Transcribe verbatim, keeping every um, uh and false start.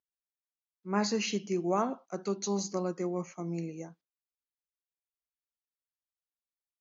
M'has eixit igual a tots els de la teua família.